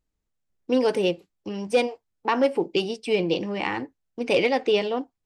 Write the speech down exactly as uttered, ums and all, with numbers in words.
Mình có thể um, dành ba mươi phút để di chuyển đến Hội An, mình thấy rất là tiện luôn.